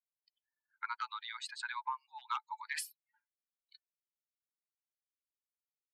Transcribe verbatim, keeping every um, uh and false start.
あなたの利用した車両番号がここです。